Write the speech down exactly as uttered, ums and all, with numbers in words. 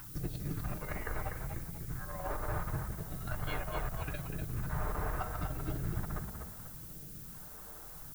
This is where you're girl, uh, you know, whatever, whatever. Um,